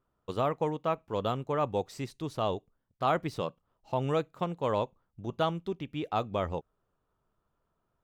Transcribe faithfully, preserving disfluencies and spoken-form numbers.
বজাৰ কৰোঁতাক প্ৰদান কৰা বকচিচটো চাওক, তাৰ পিছত সংৰক্ষণ কৰক বুটামটো টিপি আগবাঢ়ক।